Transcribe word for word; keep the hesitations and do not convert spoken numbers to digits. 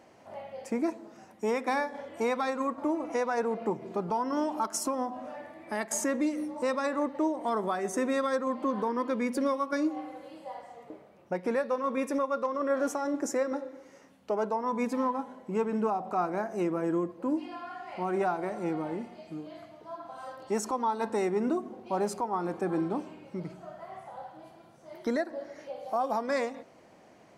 ठीक है, एक है ए by root two, A by root two, तो दोनों अक्षों एक्स से भी ए बाई रूट टू और वाई से भी ए बाई रूट टू, दोनों के बीच में होगा कहीं भाई, क्लियर, दोनों बीच में होगा, दोनों निर्देशांक सेम है तो भाई दोनों बीच में होगा। ये बिंदु आपका आ गया ए बाई रूट टू और ये आ गया ए बाई रूट, इसको मान लेते ए बिंदु और इसको मान लेते बिंदु बी, क्लियर। अब हमें